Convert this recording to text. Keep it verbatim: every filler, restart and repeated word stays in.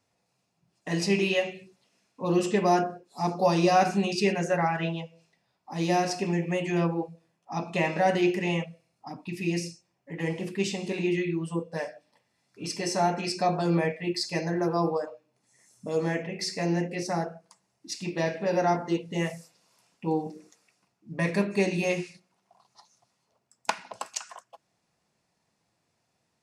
LCD है और उसके बाद आपको आई आर्स नीचे नज़र आ रही हैं। आई आर्स के मिड में जो है वो आप कैमरा देख रहे हैं, आपकी फेस आइडेंटिफिकेशन के लिए जो यूज़ होता है। इसके साथ ही इसका बायोमेट्रिक स्कैनर लगा हुआ है। बायोमेट्रिक स्कैनर के साथ इसकी बैक पे अगर आप देखते हैं तो बैकअप के लिए